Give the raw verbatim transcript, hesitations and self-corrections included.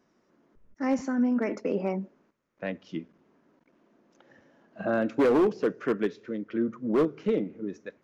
Hi, Simon. Great to be here. Thank you. And we are also privileged to include Will King, who is the